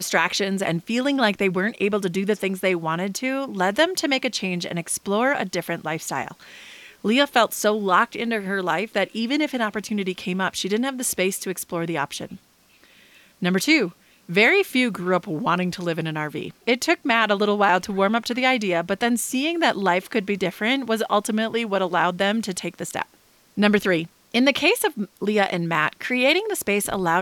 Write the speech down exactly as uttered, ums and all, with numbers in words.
distractions and feeling like they weren't able to do the things they wanted to led them to make a change and explore a different lifestyle. Leah felt so locked into her life that even if an opportunity came up, she didn't have the space to explore the option. Number two, very few grew up wanting to live in an R V. It took Matt a little while to warm up to the idea, but then seeing that life could be different was ultimately what allowed them to take the step. Number three, in the case of Leah and Matt, creating the space allowed